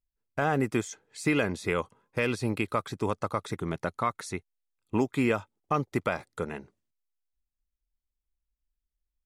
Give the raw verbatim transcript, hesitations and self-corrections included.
Äänitys Silensio, Helsinki kaksituhattakaksikymmentäkaksi. Lukija Antti Pähkönen.